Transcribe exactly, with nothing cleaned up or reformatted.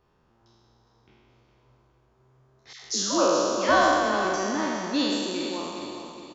джой я знаю это на весь телефон.